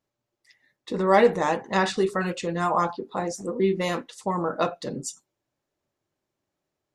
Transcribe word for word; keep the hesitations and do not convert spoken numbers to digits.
To the right of that, Ashley Furniture now occupies the revamped former Upton's.